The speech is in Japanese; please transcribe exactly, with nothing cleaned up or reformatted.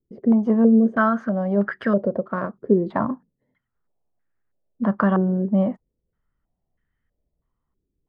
確かに自分もさ、その、よく京都とか来るじゃん。だからね